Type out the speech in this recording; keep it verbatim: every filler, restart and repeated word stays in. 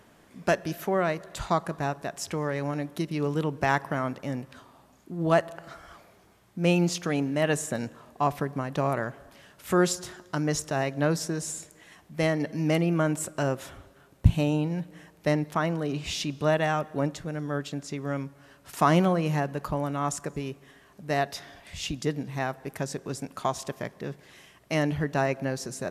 But before I talk about that story, I want to give you a little background in what mainstream medicine offered my daughter. First, a misdiagnosis, then many months of pain, then finally she bled out, went to an emergency room, finally had the colonoscopy that she didn't have because it wasn't cost effective, and her diagnosis at